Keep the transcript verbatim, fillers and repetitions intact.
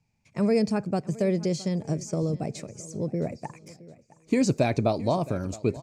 And we're going to talk about the third edition of Solo by Choice. We'll be right back. Here's a fact about law firms with